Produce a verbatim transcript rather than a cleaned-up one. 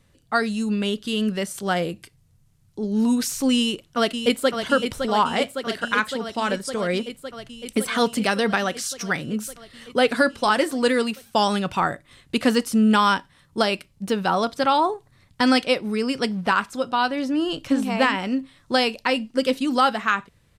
are you making this like loosely like it's like, like her it's plot like, it's like, like her it's actual like, plot of the story like, it's like, like, it's is like, held together like, by like strings like, like, like her plot is literally falling apart because it's not like developed at all. And like it really like that's what bothers me because okay. then like I like if you love a happy